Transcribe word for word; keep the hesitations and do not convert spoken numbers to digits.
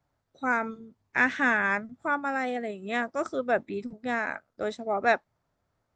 ความ อาหาร ความอะไร อะไรอย่างเงี้ย ก็คือแบบดีทุกอย่าง โดยเฉพาะแบบ